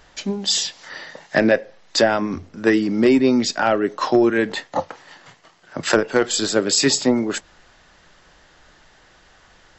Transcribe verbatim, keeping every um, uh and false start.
and that um, the meetings are recorded for the purposes of assisting with